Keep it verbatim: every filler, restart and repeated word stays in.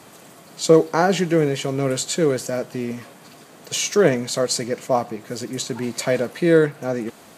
So as you're doing this, you'll notice too is that the the string starts to get floppy because it used to be tight up here. Now that you